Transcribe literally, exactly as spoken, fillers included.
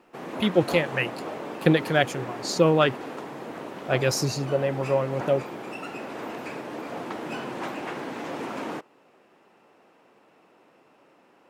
people can't make connection wise. So like, I guess this is the name we're going with though.